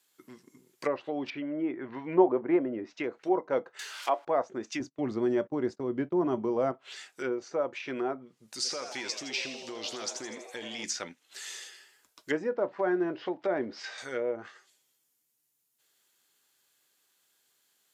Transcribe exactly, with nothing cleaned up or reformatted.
прошло очень много времени с тех пор, как опасность использования пористого бетона была сообщена соответствующим должностным лицам. Газета Financial Times